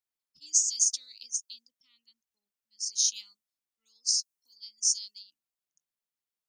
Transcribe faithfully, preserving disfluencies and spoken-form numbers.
His sister is independent folk musician Rose Polenzani.